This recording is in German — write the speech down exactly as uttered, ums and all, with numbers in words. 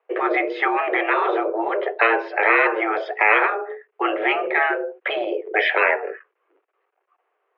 Position genauso gut als Radius r und Winkel Pi beschreiben.